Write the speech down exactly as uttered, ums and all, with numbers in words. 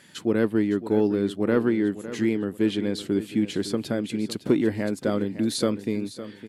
whatever your goal is, whatever your dream or vision is for the future, sometimes you need to put your hands down and do something